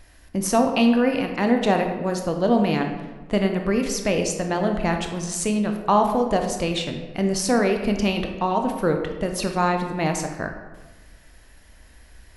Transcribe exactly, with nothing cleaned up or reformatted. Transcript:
And so angry and energetic was the little man that in a brief space the melon patch was a scene of awful devastation, and the surrey contained all the fruit that survived the massacre.